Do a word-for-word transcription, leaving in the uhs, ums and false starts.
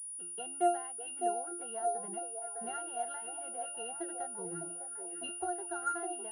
എന്റെ baggage load ചെയ്യാത്തതിന് ഞാൻ എയർലൈനിനെതിരെ കേസെടുക്കാൻ പോകുന്നു. ഇപ്പോൾ അത് കാണാനില്ല.